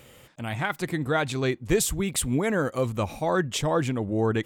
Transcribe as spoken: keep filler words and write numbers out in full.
And I have to congratulate this week's winner of the Hard Chargin' Award.